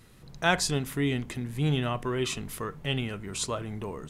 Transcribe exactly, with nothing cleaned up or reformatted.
Accident-free and convenient operation for any of your sliding doors.